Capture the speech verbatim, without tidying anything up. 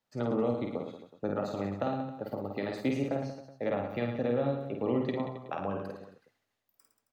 neurológicos, retraso mental, deformaciones físicas, degradación cerebral y, por último, la muerte.